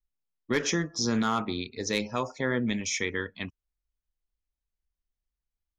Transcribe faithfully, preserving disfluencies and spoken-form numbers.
Richard Zanabi is a healthcare administrator and